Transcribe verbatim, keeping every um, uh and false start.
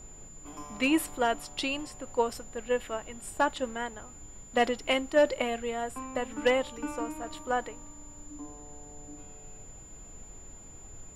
These floods changed the course of the river in such a manner that it entered areas that rarely saw such flooding.